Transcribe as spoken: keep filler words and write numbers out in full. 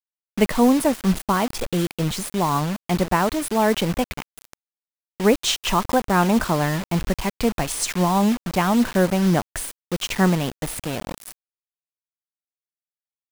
The cones are from five to eight inches long and about as large in thickness. Rich chocolate brown in color and protected by strong, down-curving nooks which terminate the scales.